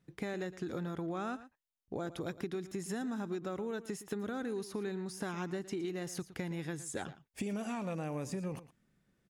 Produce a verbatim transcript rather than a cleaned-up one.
وكالة الأونروا، وتؤكد التزامها بضرورة استمرار وصول المساعدات إلى سكان غزة. فيما أعلن وزير